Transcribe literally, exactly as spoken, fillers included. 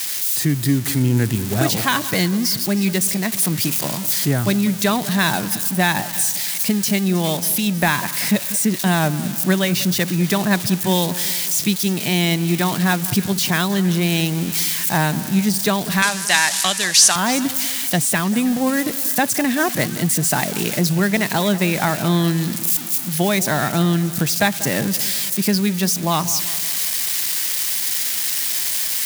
to do community well. Which happens when you disconnect from people. Yeah. When you don't have that continual feedback um, relationship, you don't have people speaking in, you don't have people challenging, um, you just don't have that other side, the sounding board. That's going to happen in society as we're going to elevate our own voice, our own perspective, because we've just lost